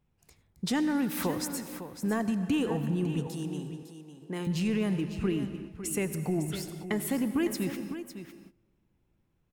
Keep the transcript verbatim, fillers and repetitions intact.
January first, na the day of new beginning. Nigerians dey pray, set goals, and celebrate with